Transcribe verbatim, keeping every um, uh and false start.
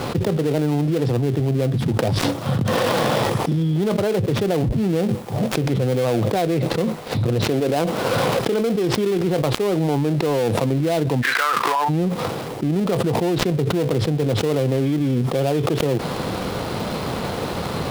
Esta te regalan un día que se convierte en un día ante su casa. Y una palabra especial agustina, sé que ella no le va a gustar esto, conociéndola, solamente decirle que ella pasó algún momento familiar complicado este año y nunca aflojó, siempre estuvo presente en las obras de Neville y te agradezco eso.